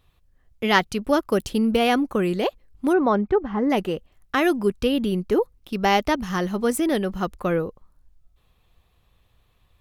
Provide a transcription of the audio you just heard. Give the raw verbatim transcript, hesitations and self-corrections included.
ৰাতিপুৱা কঠিন ব্যায়াম কৰিলে মোৰ মনটো ভাল লাগে আৰু গোটেই দিনটো কিবা এটা ভাল হ'ব যেন অনুভৱ কৰোঁ।